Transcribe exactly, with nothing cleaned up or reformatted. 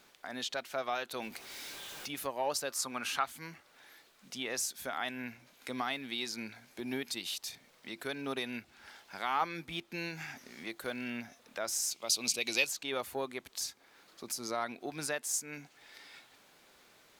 eine Stadtverwaltung die Voraussetzungen schaffen, die es für ein Gemeinwesen benötigt. Wir können nur den Rahmen bieten, wir können das, was uns der Gesetzgeber vorgibt, sozusagen umsetzen.